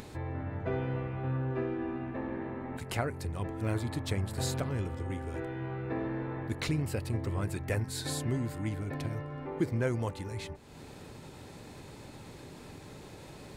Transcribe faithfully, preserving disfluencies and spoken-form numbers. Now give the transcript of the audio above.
The character knob allows you to change the style of the reverb. The clean setting provides a dense, smooth reverb tail with no modulation.